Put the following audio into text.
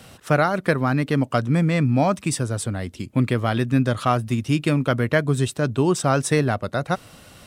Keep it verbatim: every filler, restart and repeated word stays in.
फरार करवाने के मुकदमे में मौत की सजा सुनाई थी। उनके वालिद ने दरखास्त दी थी कि उनका बेटा गुज़िश्ता दो साल से लापता था।